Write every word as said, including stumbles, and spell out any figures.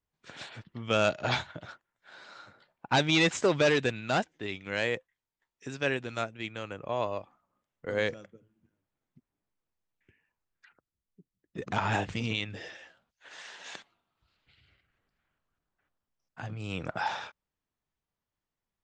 But I mean, it's still better than nothing, right? It's better than not being known at all, right? I mean, I mean,